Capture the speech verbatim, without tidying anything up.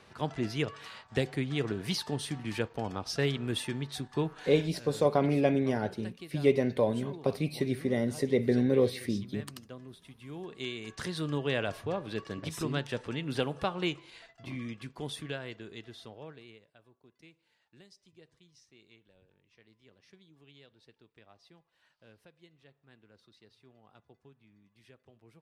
Grand plaisir d'accueillir le vice-consul du Japon a Marseille, Monsieur Mitsuko. Egli sposò Camilla Mignati, figlia di Antonio, patrizio di Firenze ed ebbe numerosi figli. Dans nos studios et très honoré à la fois, vous êtes un diplomate japonais. Nous allons parler du, du consulat et de, et de son rôle. Et à vos côtés, l'instigatrice et, et la, j'allais dire la cheville ouvrière de cette opération, euh, Fabienne Jacquemin de l'association à propos du, du Japon. Bonjour